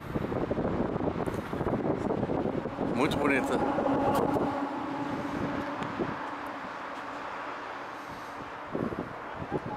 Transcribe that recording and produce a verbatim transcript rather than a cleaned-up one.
Muito bonita.